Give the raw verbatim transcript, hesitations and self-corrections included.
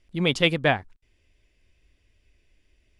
You may take it back.